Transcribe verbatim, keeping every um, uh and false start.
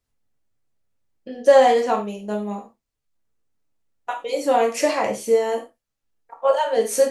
嗯，再来一个小明的吗？小明喜欢吃海鲜，然后他每次